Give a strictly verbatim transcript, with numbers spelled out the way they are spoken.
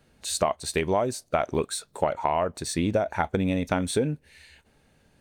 start to stabilize. That looks quite hard to see that happening anytime soon.